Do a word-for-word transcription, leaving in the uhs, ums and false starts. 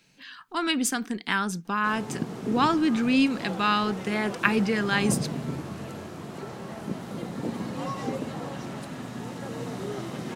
or maybe something else. But while we dream about that idealized